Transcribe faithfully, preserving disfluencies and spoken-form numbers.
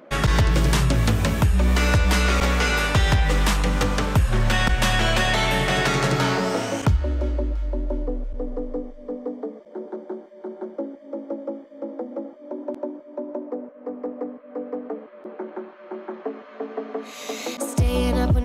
Staying up when